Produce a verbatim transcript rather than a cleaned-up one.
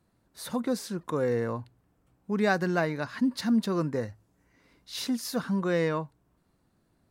속였을 거예요. 우리 아들 나이가 한참 적은데 실수한 거예요.